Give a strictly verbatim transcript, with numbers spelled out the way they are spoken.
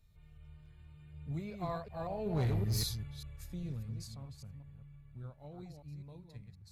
We are always feeling something. We are always emoting